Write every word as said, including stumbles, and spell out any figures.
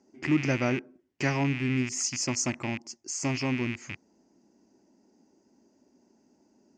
Clos de Laval, quarante-deux mille six cent cinquante Saint-Jean-Bonnefond